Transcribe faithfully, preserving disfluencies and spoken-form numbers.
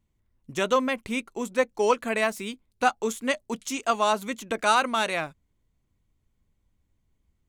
ਜਦੋਂ ਮੈਂ ਠੀਕ ਉਸ ਦੇ ਕੋਲ ਖੜਿਆ ਸੀ ਤਾਂ ਉਸ ਨੇ ਉੱਚੀ ਆਵਾਜ਼ ਵਿੱਚ ਡਕਾਰ ਮਾਰਿਆ।